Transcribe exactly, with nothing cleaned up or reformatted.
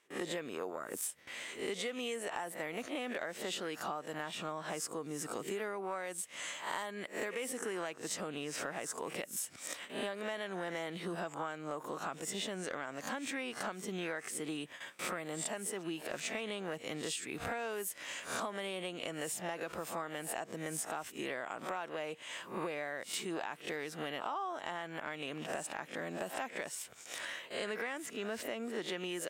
the Jimmy Awards. The Jimmies, as they're nicknamed, are officially called the National High School Musical Theater Awards, and they're basically like the Tonys for high school kids. Young men and women who have won local competitions around the country come to New York City for an intensive week of training with industry pros, culminating in this mega performance at the Minskoff Theater on Broadway, where two actors win it all and are named Best Actor and Best Actress. In the grand scheme of things, the Jimmies